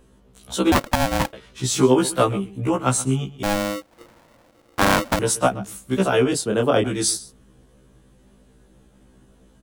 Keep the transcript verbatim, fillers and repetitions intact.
So she should always tell me, don't ask me in the start, because I always, whenever I do this